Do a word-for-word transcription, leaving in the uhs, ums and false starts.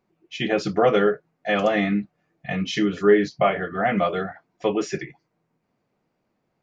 She has a brother, Alain, and she was raised by her grandmother, Felicity.